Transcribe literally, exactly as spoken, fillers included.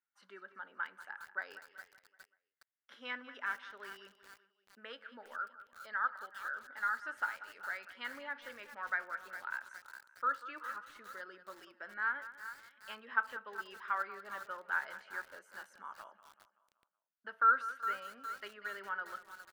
to do with money mindset, right? Can we actually make more in our culture, in our society, right? Can we actually make more by working less? First, you have to really believe in that, and you have to believe how are you going to build that into your business model. The first thing that you really want to look